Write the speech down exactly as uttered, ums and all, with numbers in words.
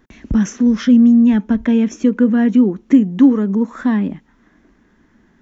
Послушай меня, пока я все говорю, ты дура глухая.